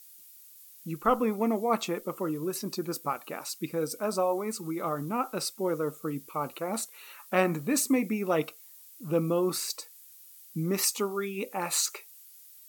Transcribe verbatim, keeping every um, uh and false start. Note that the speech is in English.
You probably want to watch it before you listen to this podcast, because as always, we are not a spoiler-free podcast, and this may be like the most mystery-esque